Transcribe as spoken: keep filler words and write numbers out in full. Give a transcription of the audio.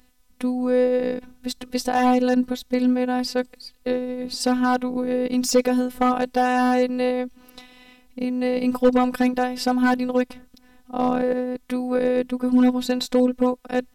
Du, øh, hvis, du, hvis der er et eller andet på spil med dig, så, øh, så har du øh, en sikkerhed for, at der er en, øh, en, øh, en gruppe omkring dig, som har din ryg. Og øh, du, øh, du kan hundrede procent stole på, at